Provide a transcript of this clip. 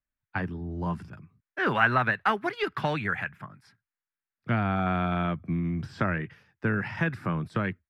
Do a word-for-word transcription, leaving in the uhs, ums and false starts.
I love them. Oh, I love it. Oh, what do you call your headphones? Uh, mm, sorry, they're headphones. So I